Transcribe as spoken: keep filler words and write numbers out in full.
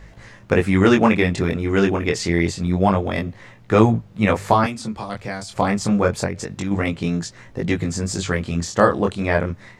But if you really want to get into it and you really want to get serious and you want to win, go, you know, find some podcasts, find some websites that do rankings, that do consensus rankings, start looking at them